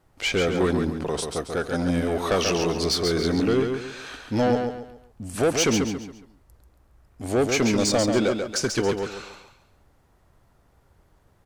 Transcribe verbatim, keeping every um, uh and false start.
Вообще огонь просто, как они ухаживают за своей землей. Но в общем, в общем, на самом деле, кстати, вот